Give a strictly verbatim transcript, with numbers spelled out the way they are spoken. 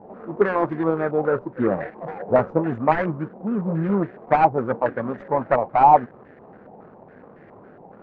E para o nosso governador Décio Pion, já somos mais de quinze mil casas e apartamentos contratados